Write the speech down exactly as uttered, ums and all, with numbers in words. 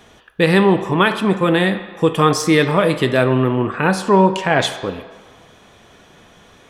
به همون کمک میکنه پتانسیل هایی که درونمون هست رو کشف کنیم.